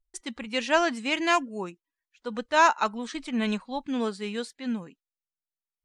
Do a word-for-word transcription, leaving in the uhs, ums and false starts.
и придержала дверь ногой, чтобы та оглушительно не хлопнула за ее спиной.